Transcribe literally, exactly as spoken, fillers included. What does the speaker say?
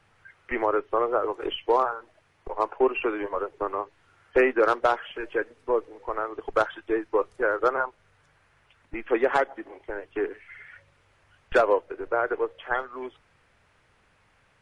بیمارستان در واقع اشباع هم واقعا پر شده بیمارستان ها، خیلی دارن بخش جدید باز میکنن، ولی خب بخش جدید باز کردن هم تا یه حدی ممکنه که جواب بده. بعد باز چند روز